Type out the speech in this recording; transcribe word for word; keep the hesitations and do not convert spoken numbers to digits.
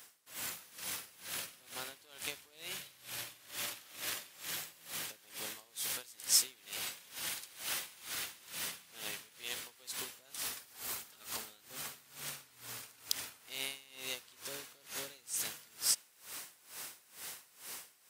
mano todo el que puede. Tengo el mouse súper sensible. Bueno, ahí me piden un poco disculpas. Acomodando. Eh, de aquí todo el cuerpo está. Entonces,